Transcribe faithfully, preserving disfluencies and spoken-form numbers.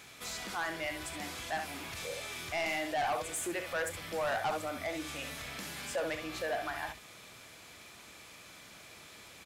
time management at home. And that I was a student first before I was on any team. So making sure that my